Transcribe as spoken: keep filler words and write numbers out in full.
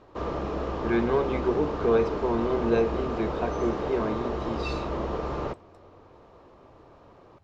Le nom du groupe correspond au nom de la ville de Cracovie en yiddish.